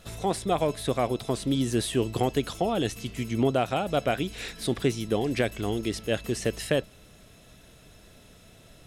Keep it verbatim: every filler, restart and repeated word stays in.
France-Maroc sera retransmise sur grand écran à l'Institut du monde arabe à Paris. Son président, Jack Lang, espère que cette fête